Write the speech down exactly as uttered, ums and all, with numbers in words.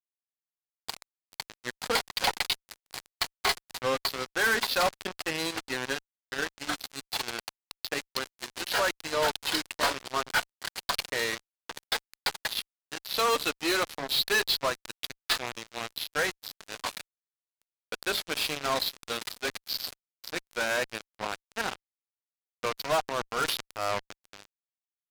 So it's a very self-contained unit, very easy to take with you, just like the old two twenty-one K. It shows a beautiful stitch like the two twenty-one straight stitch, but this machine also does zig, zigzag and like that. So it's a lot more versatile.